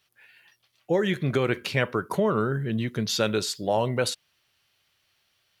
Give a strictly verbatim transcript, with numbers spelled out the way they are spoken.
Or you can go to Camper Corner and you can send us long messages